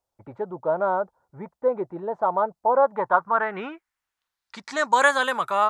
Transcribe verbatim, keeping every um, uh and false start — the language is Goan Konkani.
तिच्या दुकानांत विकतें घेतिल्लें सामान परत घेतात मरे न्ही? कितलें बरें जालें म्हाका.